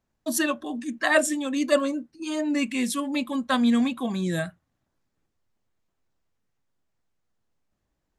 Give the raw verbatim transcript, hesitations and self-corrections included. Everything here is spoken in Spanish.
No se lo puedo quitar, señorita, no entiende que eso me contaminó mi comida.